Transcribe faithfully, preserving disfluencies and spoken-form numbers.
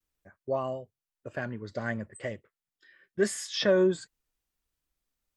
while the family was dying at the Cape. This shows